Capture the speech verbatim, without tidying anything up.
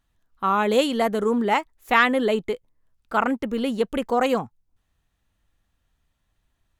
ஆளே இல்லாத ரூம்ல ஃபேனு, லைட்டு. கரண்ட் பில்லு எப்படி குறையும்?